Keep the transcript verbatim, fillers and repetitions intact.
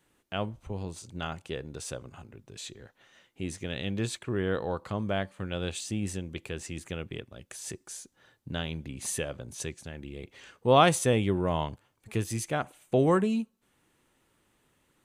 Albert Pujols is not getting to seven hundred this year. He's going to end his career or come back for another season because he's going to be at like six ninety-seven, six ninety-eight. Well, I say you're wrong because he's got forty